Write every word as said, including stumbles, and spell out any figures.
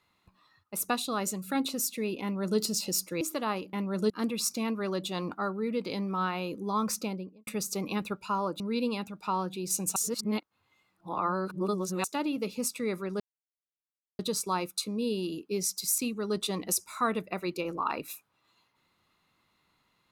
I specialize in French history and religious history. That I and relig- understand religion are rooted in my longstanding interest in anthropology. Reading anthropology since I or study the history of religious life, to me, is to see religion as part of everyday life.